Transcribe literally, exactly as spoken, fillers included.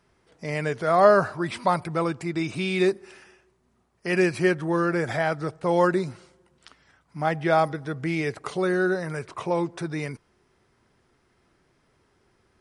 And it's our responsibility to heed it. It is His word. It has authority. My job is to be as clear and as close to the